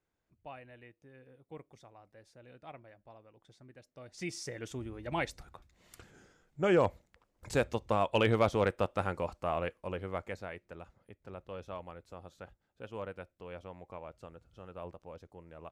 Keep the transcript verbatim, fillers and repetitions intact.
painelit kurkkusalaateissa, eli olit armeijan palveluksessa. Mitäs toi sisseily sujui ja maistuiko? No joo, se tota, oli hyvä suorittaa tähän kohtaan, oli, oli hyvä kesä itsellä, itsellä toi sauma nyt saada se, se suoritettua, ja se on mukava, että se on nyt, se on nyt alta pois ja kunnialla,